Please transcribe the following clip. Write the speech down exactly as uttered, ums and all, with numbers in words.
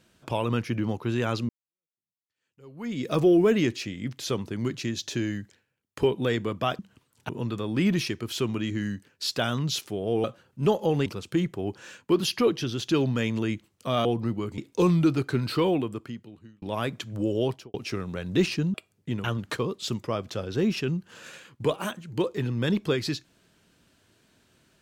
Parliamentary democracy hasn't. Now, we have already achieved something, which is to put Labour back under the leadership of somebody who stands for not only class people, but the structures are still mainly uh, ordinary working, under the control of the people who liked war, torture and rendition, you know, and cuts and privatisation. But, but in many places,